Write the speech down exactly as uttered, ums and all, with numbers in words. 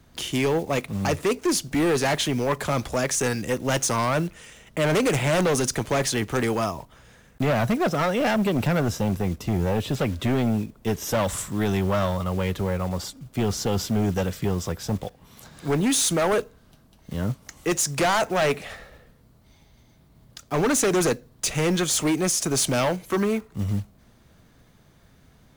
keel. Like, mm. I think this beer is actually more complex than it lets on, and I think it handles its complexity pretty well. Yeah, I think that's, yeah, I'm getting kind of the same thing, too, that it's just, like, doing itself really well in a way to where it almost feels so smooth that it feels, like, simple. When you smell it, yeah, it's got, like, I want to say there's a tinge of sweetness to the smell for me. Mm-hmm.